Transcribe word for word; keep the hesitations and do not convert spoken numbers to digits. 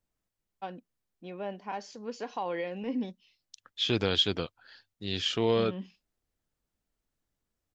啊，你你问他是不是好人？那你是的，是的。你说，嗯